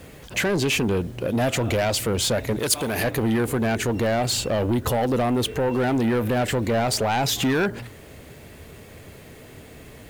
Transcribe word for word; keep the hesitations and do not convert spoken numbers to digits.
Transition to natural gas for a second. It's been a heck of a year for natural gas. Uh, we called it on this program the year of natural gas last year.